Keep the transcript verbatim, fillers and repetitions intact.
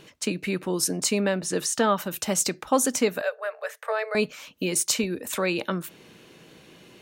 Two pupils and two members of staff have tested positive at Wentworth Primary, years two, three and four.